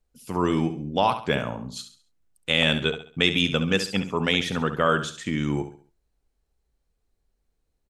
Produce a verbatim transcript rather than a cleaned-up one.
through lockdowns and maybe the misinformation in regards to